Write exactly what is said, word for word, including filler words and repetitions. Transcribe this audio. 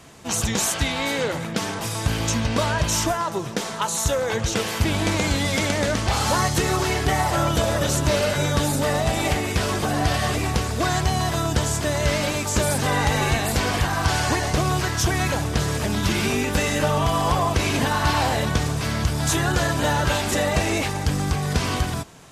To steer to my travel, I search of fear. Why do we never learn to stay away? Whenever the stakes are high, we pull the trigger and leave it all behind till another day.